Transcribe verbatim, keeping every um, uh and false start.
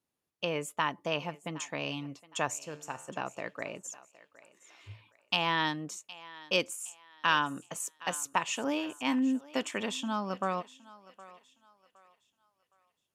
is that they have been trained just to obsess about their grades. And it's um, especially in the traditional liberal